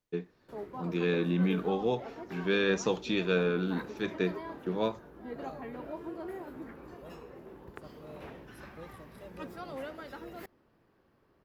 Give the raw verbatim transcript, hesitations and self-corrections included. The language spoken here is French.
on dirait les mille euros, je vais sortir euh, fêter, tu vois.